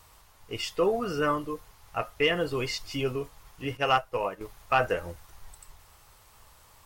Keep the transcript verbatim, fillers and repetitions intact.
Estou usando apenas o estilo de relatório padrão.